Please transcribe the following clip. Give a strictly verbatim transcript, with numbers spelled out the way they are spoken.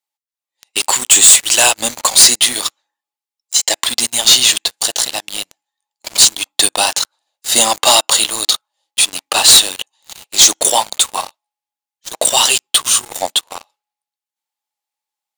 Écoute, je suis là, même quand c'est dur. Si t'as plus d'énergie, je te prêterai la mienne. Continue de te battre, fais un pas après l'autre. Tu n'es pas seul, et je crois en toi. Je croirai toujours en toi.